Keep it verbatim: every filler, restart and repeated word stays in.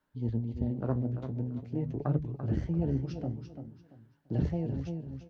يرمي ثاني رمضان كليته وأربعة على خير المجتمع لخير المجتمع